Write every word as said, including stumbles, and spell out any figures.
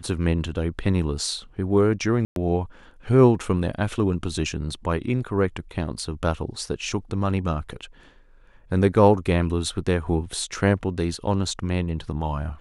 of men today penniless, who were, during the war, hurled from their affluent positions by incorrect accounts of battles that shook the money market, and the gold gamblers with their hooves trampled these honest men into the mire.